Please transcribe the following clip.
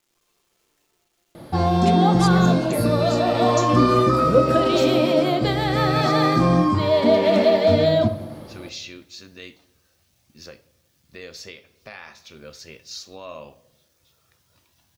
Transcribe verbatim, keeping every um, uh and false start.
So he shoots, and they, he's like, they'll say it fast or they'll say it slow.